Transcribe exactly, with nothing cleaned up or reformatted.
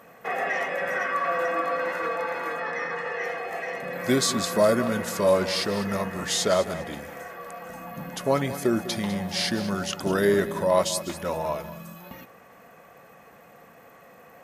This is Vitamin Fuzz show number seventy. twenty thirteen shimmers gray across the dawn.